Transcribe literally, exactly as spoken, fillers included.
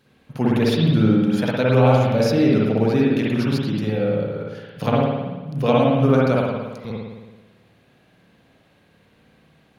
pour Lucasfilm de, de faire table rase du passé et de proposer quelque chose qui était euh, vraiment, vraiment novateur.